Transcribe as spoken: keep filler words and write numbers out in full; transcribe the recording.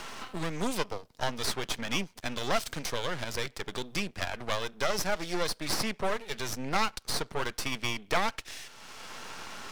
removable on the Switch Mini, and the left controller has a typical D-pad. While it does have a U S B C port, it does not support a T V dock.